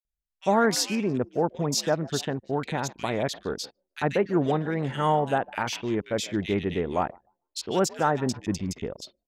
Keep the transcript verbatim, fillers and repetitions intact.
far exceeding the four point seven percent forecast by experts. I bet you're wondering how that actually affects your day-to-day life. So let's dive into the details.